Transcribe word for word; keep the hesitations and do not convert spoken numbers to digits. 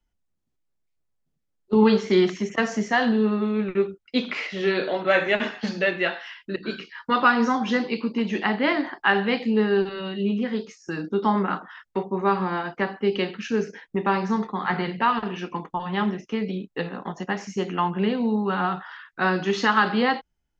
Oui, c'est c'est ça, c'est ça le, le hic, je, on doit dire, je dois dire, le hic. Moi, par exemple, j'aime écouter du Adele avec le, les lyrics tout en bas pour pouvoir euh, capter quelque chose. Mais par exemple, quand Adele parle, je comprends rien de ce qu'elle dit. Euh, on ne sait pas si c'est de l'anglais ou euh, euh, du charabia.